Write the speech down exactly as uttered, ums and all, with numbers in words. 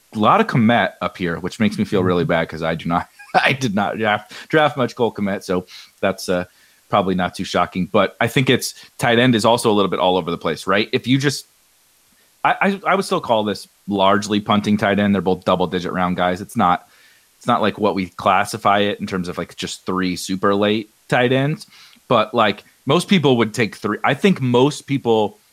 a lot of Kmet up here, which makes me feel really bad because I do not, I did not draft, draft much Cole Kmet, so that's uh, probably not too shocking. But I think it's tight end is also a little bit all over the place, right? If you just, I, I, I would still call this largely punting tight end. They're both double-digit round guys. It's not, it's not like what we classify it in terms of like just three super late tight ends, but like most people would take three. I think most people